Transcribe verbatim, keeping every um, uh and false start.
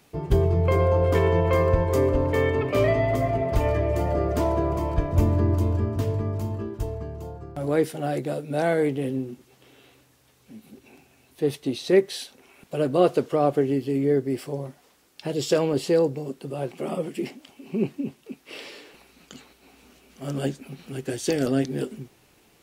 My wife and I got married in fifty-six, but I bought the property the year before. Had to sell my sailboat to buy the property. I like, like I say, I like Milton.